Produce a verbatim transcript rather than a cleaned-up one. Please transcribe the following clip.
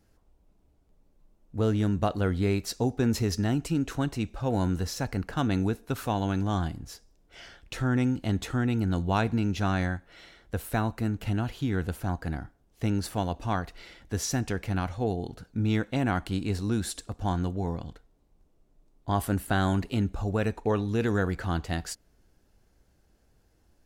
William Butler Yeats opens his nineteen twenty poem The Second Coming with the following lines. Turning and turning in the widening gyre, the falcon cannot hear the falconer. Things fall apart, the center cannot hold, mere anarchy is loosed upon the world. Often found in poetic or literary context,